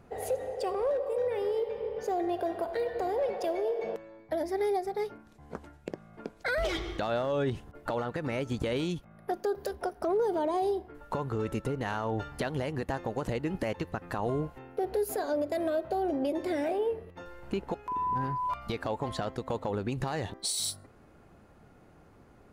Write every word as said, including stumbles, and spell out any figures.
Xích chó thế này, giờ này còn có ai tới mà chơi? Làm sao đây, làm sao đây? À! Trời ơi, cậu làm cái mẹ gì vậy? À, tôi, tôi, có, có người vào đây. Có người thì thế nào? Chẳng lẽ người ta còn có thể đứng tè trước mặt cậu? Tôi, tôi sợ người ta nói tôi là biến thái. Cái cô... À, vậy cậu không sợ tôi coi cậu là biến thái à?